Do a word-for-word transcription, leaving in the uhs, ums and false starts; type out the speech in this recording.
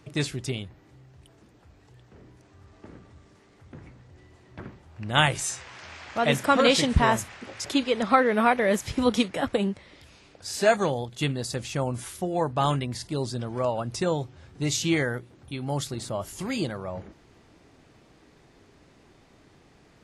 This routine. Nice. Wow, these and combination paths keep getting harder and harder as people keep going. Several gymnasts have shown four bounding skills in a row. Until this year, you mostly saw three in a row.